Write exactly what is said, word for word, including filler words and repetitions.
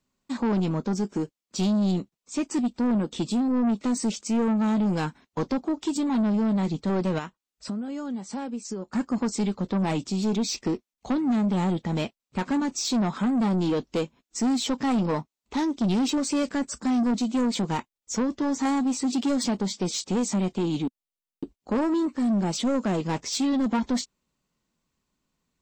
法に基づく人員、設備等の基準を満たす必要があるが、男木島のような離島では、そのようなサービスを確保することが著しく困難であるため、高松市の判断によって、通所介護、短期入所生活介護事業所が相当サービス事業者として指定されている。公民館が生涯学習の場として、